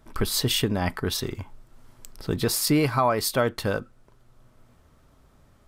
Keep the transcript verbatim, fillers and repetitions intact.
precision accuracy. So just see how I start to